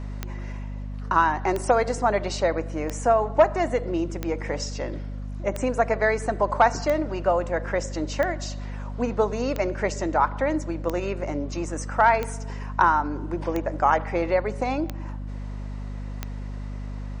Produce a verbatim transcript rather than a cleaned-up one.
Uh, and so I just wanted to share with you. So what does it mean to be a Christian? It seems like a very simple question. We go to a Christian church. We believe in Christian doctrines. We believe in Jesus Christ. Um, we believe that God created everything.